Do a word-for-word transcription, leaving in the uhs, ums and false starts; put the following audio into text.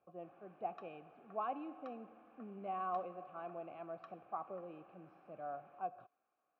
for decades. Why do you think now is a time when Amherst can properly consider a